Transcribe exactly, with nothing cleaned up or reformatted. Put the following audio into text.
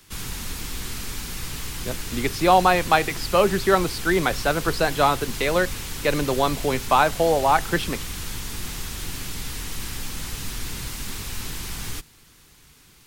Yep. You can see all my, my exposures here on the screen. My seven percent Jonathan Taylor. Get him in the one point five hole a lot. Christian McCabe.